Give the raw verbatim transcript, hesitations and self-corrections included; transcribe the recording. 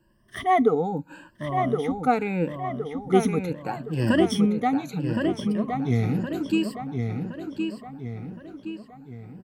하나도 하나도 어, 효과를 하나도 내지 못했다. 예. 그런 진단이 잘못됐다. 그런 진단이 예. 그런 기술 예. 그런 기술 예.